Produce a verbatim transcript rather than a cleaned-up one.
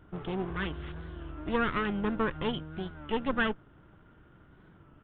Gaming Mice. We are on number eight, the Gigabyte